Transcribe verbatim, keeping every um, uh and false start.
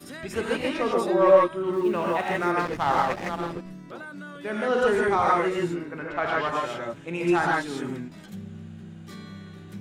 Because they control the world through, you know, economic power. Economic, their military power isn't going to touch Russia anytime soon.